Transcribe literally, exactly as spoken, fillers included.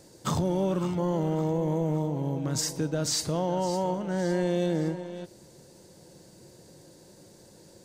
خرما مست دستانه